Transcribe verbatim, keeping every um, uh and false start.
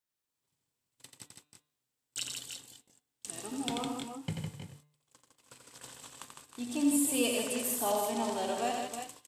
A little more. You can see it dissolving a little bit.